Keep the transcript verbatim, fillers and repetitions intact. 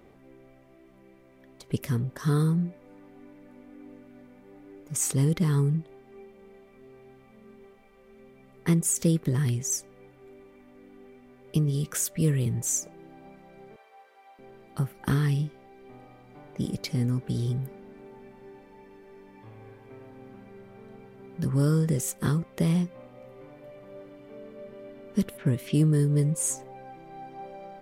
to become calm, to slow down and stabilize in the experience of I, the eternal being. The world is out there, but for a few moments